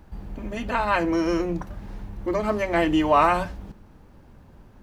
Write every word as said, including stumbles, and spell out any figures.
ไม่ได้มึงกูต้องทำยังไงดีวะ